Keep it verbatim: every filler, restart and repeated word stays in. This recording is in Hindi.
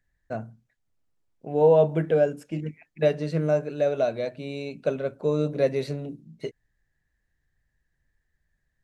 था। वो अब ट्वेल्थ की ग्रेजुएशन लेवल आ गया कि कल रख को ग्रेजुएशन